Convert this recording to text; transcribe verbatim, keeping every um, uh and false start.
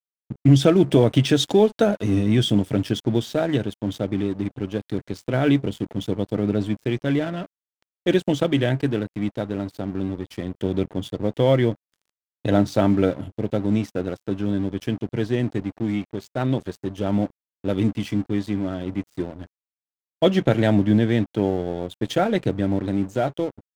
Un saluto a chi ci ascolta, ehm, io sono Francesco Bossaglia, responsabile dei progetti orchestrali presso il Conservatorio della Svizzera Italiana e responsabile anche dell'attività dell'Ensemble Novecento del Conservatorio, è l'ensemble protagonista della stagione Novecento Presente, di cui quest'anno festeggiamo la venticinquesima edizione. Oggi parliamo di un evento speciale che abbiamo organizzato